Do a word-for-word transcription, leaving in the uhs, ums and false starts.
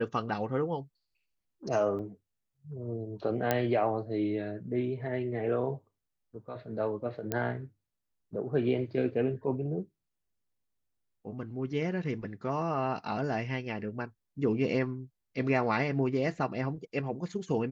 được phần đầu thôi đúng không? Ờ, ừ, tuần ai giàu thì đi hai ngày luôn, vừa có phần đầu vừa có phần hai, đủ thời gian chơi cả bên cô bên nước. Ủa mình mua vé đó thì mình có ở lại hai ngày được không anh? Ví dụ như em em ra ngoài em mua vé xong em không em không có xuống xuồng em